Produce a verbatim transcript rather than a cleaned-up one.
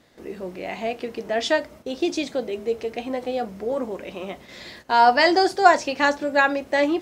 हो गया है, क्योंकि दर्शक एक ही चीज को देख देख के कहीं ना कहीं अब बोर हो रहे हैं। वेल दोस्तों, आज के खास प्रोग्राम में इतना ही।